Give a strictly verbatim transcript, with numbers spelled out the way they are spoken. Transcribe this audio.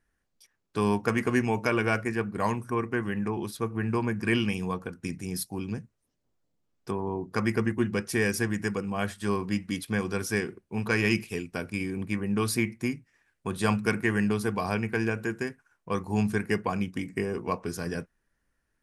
तो कभी कभी मौका लगा के, जब ग्राउंड फ्लोर पे विंडो, उस वक्त विंडो में ग्रिल नहीं हुआ करती थी स्कूल में, तो कभी कभी कुछ बच्चे ऐसे भी थे बदमाश जो बीच बीच में उधर से, उनका यही खेल था कि उनकी विंडो सीट थी, वो जंप करके विंडो से बाहर निकल जाते थे और घूम फिर के पानी पी के वापस आ जाते।